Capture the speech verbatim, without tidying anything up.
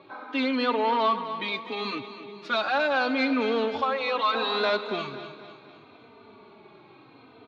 من ربكم فآمنوا خيرا لكم